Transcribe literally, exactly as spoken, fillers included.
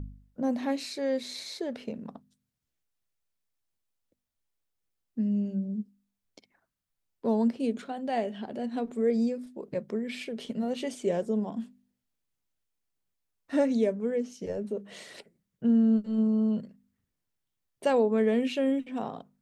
那它是饰品吗？嗯，我们可以穿戴它，但它不是衣服，也不是饰品，那它是鞋子吗？也不是鞋子。嗯，在我们人身上，